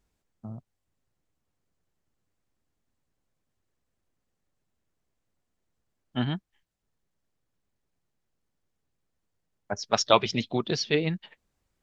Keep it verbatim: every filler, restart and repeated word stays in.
Ja. Mhm. Was, was glaube ich nicht gut ist für ihn.